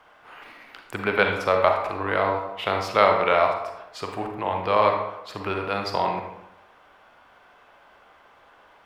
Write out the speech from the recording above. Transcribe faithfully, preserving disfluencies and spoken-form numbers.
Det blir väldigt så här Battle Royale-känsla över det, att så fort någon dör så blir det en sån